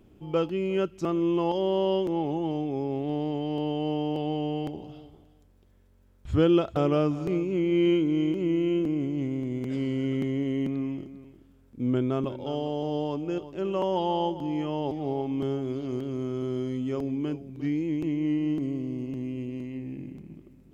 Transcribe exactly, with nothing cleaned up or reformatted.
بقية الله في الأراضين من الآن إلى قيام يوم الدين.